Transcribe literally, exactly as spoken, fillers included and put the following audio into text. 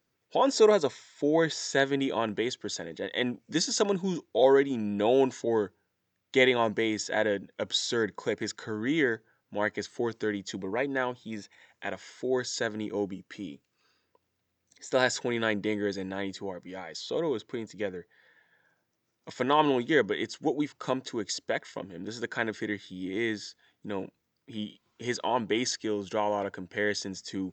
Juan Soto has a four seventy on base percentage, and, and this is someone who's already known for getting on base at an absurd clip. His career mark is four thirty-two, but right now he's at a four seventy O B P. Still has twenty-nine dingers and ninety-two R B Is. Soto is putting together a phenomenal year, but it's what we've come to expect from him. This is the kind of hitter he is. You know, he his on-base skills draw a lot of comparisons to